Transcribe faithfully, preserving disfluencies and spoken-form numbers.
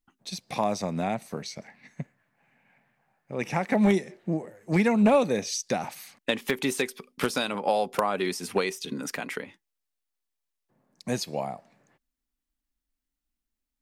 Just pause on that for a sec. Like, how come we we don't know this stuff? And fifty-six percent of all produce is wasted in this country. It's wild.